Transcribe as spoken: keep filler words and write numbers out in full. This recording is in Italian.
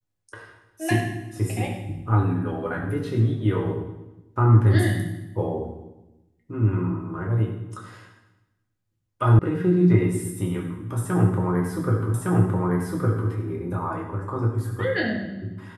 Sì, sì, sì. Ok. Allora, invece io, fammi pensare Mm, un po'. Mm, magari. Allora, preferiresti, passiamo un po' magari super, passiamo un po' magari superpoteri, dai, qualcosa più super. mm.